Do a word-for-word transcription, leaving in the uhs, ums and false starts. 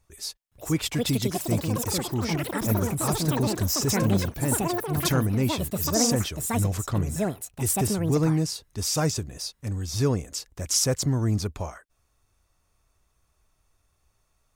Quick strategic thinking is crucial, and with obstacles consistently impending, determination is essential in overcoming them. It's this willingness, decisiveness, and resilience that sets Marines apart.